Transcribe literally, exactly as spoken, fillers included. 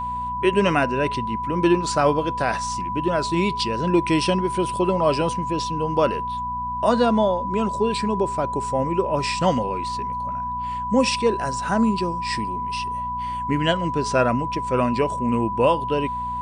بدون مدرک دیپلم، بدون سوابق تحصیلی، بدون اصلا هیچی، اصلا لوکیشن بفرست، خودمون آژانس میفرستیم دنبالت. آدما میان خودشونو با فک و فامیل و آشنا مقایسه میکنن. مشکل از همینجا شروع میشه. میبینن اون پسرعمو که فلانجا خونه و باغ داره